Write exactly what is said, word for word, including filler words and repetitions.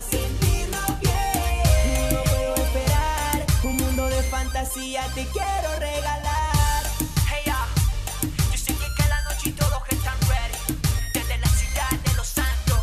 sentirlo bien. No puedo esperar, un mundo de fantasía te quiero regalar. Hey ya, yo sé que cada noche todos están ready.